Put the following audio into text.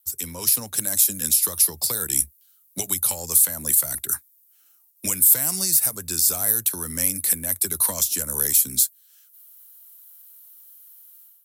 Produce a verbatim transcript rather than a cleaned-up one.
emotional connection, and structural clarity, what we call the family factor. When families have a desire to remain connected across generations,